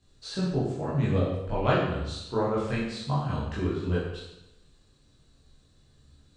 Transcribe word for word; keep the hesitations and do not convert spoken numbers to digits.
simple formula of politeness brought a faint smile to his lips.